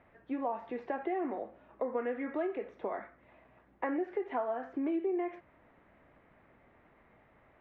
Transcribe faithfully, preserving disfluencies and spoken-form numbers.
you lost your stuffed animal, or one of your blankets tore. And this could tell us maybe next